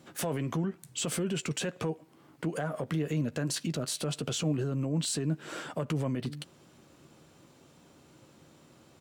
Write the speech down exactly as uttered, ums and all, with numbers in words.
For at vinde guld, så føltes du tæt på. Du er og bliver en af dansk idræts største personligheder nogensinde, og du var med dit